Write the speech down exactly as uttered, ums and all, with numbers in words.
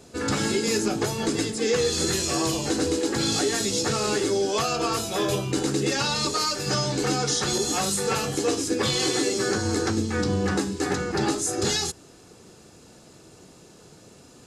И не запомните вино, а я мечтаю об одном, я об одном прошу остаться с ней. Нас не